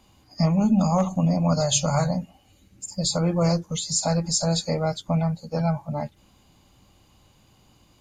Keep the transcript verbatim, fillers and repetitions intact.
امروز نهار خونه مادر شوهره. حسابی باید پشت سر پسرش غیبت کنم تا دلم خنک.